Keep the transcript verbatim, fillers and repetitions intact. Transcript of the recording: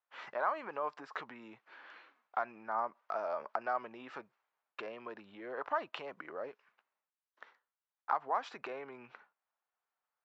And I don't even know if this could be a nom uh, a nominee for Game of the Year. It probably can't be, right? I've watched the gaming